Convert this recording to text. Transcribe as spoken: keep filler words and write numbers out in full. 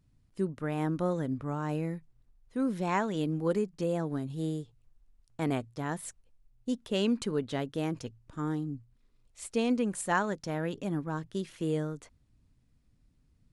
Through bramble and briar, through valley and wooded dale went he, and at dusk he came to a gigantic pine, standing solitary in a rocky field.